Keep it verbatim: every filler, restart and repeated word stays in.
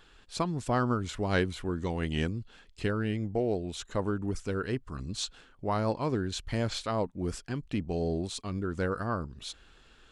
Some farmers' wives were going in, carrying bowls covered with their aprons, while others passed out with empty bowls under their arms.